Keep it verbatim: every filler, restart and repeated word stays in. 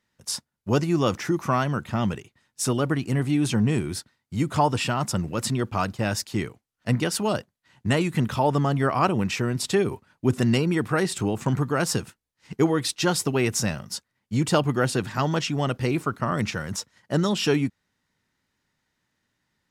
Whether you love true crime or comedy, celebrity interviews or news, you call the shots on what's in your podcast queue. And guess what? Now you can call them on your auto insurance too with the Name Your Price tool from Progressive. It works just the way it sounds. You tell Progressive how much you want to pay for car insurance, and they'll show you.